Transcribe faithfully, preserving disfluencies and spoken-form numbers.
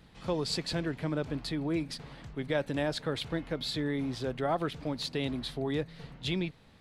Cola six hundred coming up in two weeks. We've got the NASCAR Sprint Cup Series uh, Drivers' Point standings for you. Jimmy